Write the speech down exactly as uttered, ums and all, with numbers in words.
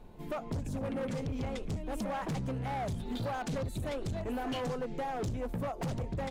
Fuck with you and know that he ain't. That's why I can ask before I play the saint. And I'ma roll it down, give a fuck what they think.